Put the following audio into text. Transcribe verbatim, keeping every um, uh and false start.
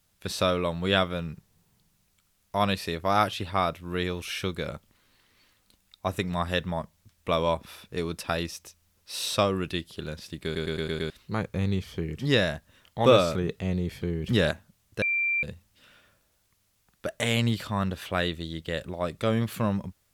for so long. We haven't. Honestly, if I actually had real sugar, I think my head might blow off. It would taste so ridiculously good. Like any food. Yeah. Honestly, but, any food. Yeah, definitely. But any kind of flavour you get, like going from